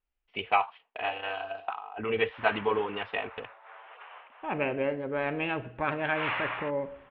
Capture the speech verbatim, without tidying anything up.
eh, all'Università di Bologna sempre. Vabbè, bene, beh, almeno parlerai un sacco